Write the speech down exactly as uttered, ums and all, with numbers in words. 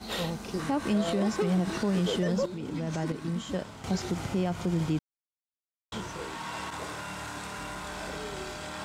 Okay. Health insurance may have co-insurance whereby the insured has to pay after the death.